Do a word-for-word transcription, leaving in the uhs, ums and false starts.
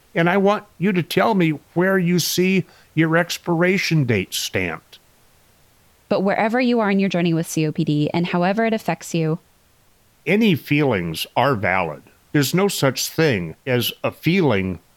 And I want you to tell me where you see your expiration date stamped. But wherever you are in your journey with C O P D and however it affects you, any feelings are valid. There's no such thing as a feeling